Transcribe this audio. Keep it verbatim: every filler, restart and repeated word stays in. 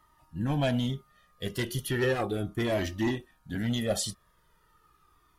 Nomani était titulaire d'un Ph.D. de l'université.